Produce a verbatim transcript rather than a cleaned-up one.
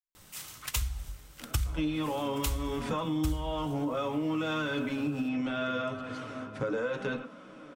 فقيرا فالله أولى بهما فلا تتبعوا